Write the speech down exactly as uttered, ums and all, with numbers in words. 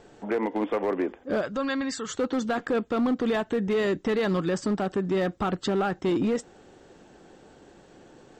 problemă cum s-a vorbit. Domnule ministru, și totuși dacă pământul e atât de, terenurile sunt atât de parcelate, este